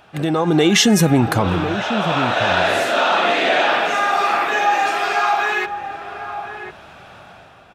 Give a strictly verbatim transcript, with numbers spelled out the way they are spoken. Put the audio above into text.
Denominations have in common.